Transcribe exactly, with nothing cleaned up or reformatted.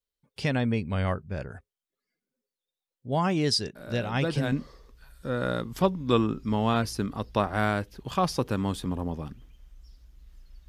can I make my art better? Why is it that I can... فضل مواسم الطاعات وخاصة موسم رمضان.